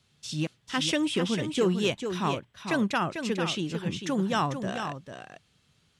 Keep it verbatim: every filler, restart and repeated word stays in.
他升学或者就业考证照，这个是一个很重要的